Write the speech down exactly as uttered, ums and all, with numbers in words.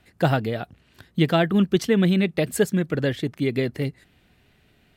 कहा गया। ये कार्टून पिछले महीने टेक्सास में प्रदर्शित किए गए थे।